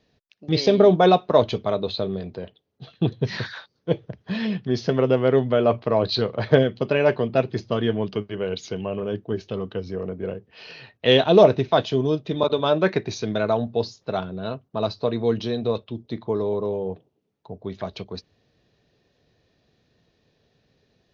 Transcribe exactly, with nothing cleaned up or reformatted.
Mi sembra un Dei bell'approccio paradossalmente. Mi sembra davvero un bell'approccio. Eh, potrei raccontarti storie molto diverse, ma non è questa l'occasione, direi. E allora ti faccio un'ultima domanda che ti sembrerà un po' strana, ma la sto rivolgendo a tutti coloro con cui faccio questa.